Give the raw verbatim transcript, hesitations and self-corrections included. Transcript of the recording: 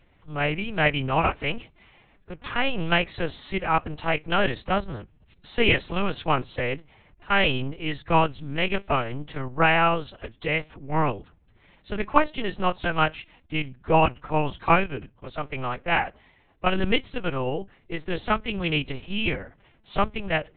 Maybe, maybe not, I think. But pain makes us sit up and take notice, doesn't it? C S Lewis once said, pain is God's megaphone to rouse a deaf world. So the question is not so much, did God cause COVID or something like that? But in the midst of it all, is there something we need to hear? Something that